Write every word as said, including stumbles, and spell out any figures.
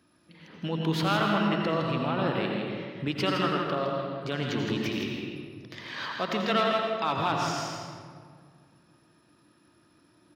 ମୁଁ ତୁଷାର ମଣ୍ଡିତ ହିମାଳୟରେ ବିଚରଣରତ ଜଣେ ଯୋଗୀ ଥିଲି। ଅତୀତର ଆଭାସ